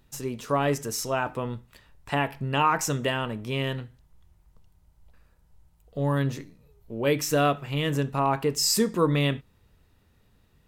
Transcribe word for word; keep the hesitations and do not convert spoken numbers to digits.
He tries to slap him. Pac knocks him down again. Orange wakes up, hands in pockets. Superman